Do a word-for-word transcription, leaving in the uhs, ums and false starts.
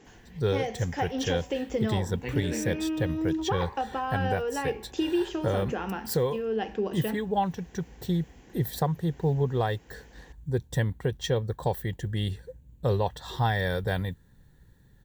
the yeah, temperature. It know. is a preset temperature, what about, and that's like, it. T V shows um, or dramas? So, do you like to watch if them? you wanted to keep, if some people would like the temperature of the coffee to be a lot higher than it